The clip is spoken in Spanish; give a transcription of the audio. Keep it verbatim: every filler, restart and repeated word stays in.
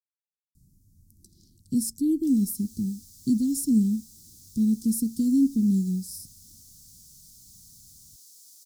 Escribe la cita y dásela para que se queden con ellos.